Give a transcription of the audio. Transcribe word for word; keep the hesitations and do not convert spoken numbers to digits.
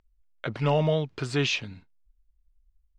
Abnormal position.